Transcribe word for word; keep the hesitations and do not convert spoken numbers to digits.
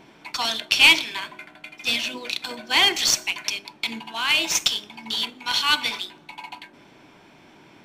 called Kerala, there ruled a well-respected and wise king named Mahabali.